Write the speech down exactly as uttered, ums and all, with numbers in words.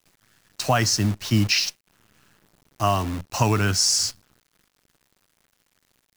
twice impeached um, POTUS